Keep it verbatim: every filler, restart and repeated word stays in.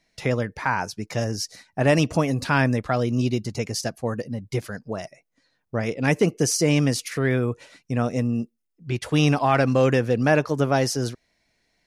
tailored paths, because at any point in time, they probably needed to take a step forward in a different way. Right. And I think the same is true, you know, in between automotive and medical devices.